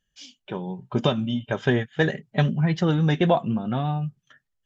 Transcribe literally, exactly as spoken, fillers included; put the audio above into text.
kiểu cuối tuần đi cà phê với lại em cũng hay chơi với mấy cái bọn mà nó